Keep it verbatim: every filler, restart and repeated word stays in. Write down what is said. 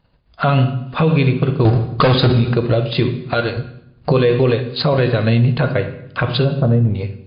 आं फावगिरिफोरखौ गावसोरनि गोब्राब जिउ आरो गले गले सावरायजानायनि थाखाय हाबसोना थानाय नुयो।